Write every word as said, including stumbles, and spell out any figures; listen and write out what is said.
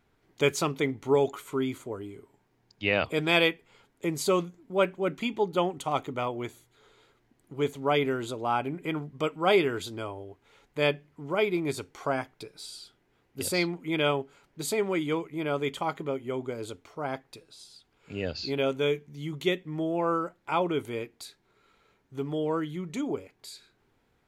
that something broke free for you. Yeah. And that it, and so what, what people don't talk about with, with writers a lot, and, and but writers know that writing is a practice. The yes. same, you know, the same way, you, you know, they talk about yoga as a practice. Yes. You know, the, you get more out of it the more you do it.